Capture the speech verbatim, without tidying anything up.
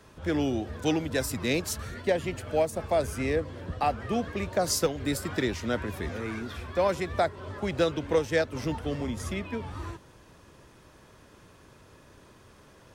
Pelo volume de acidentes, que a gente possa fazer a duplicação desse trecho, né, prefeito? É isso. Então a gente está cuidando do projeto junto com o município.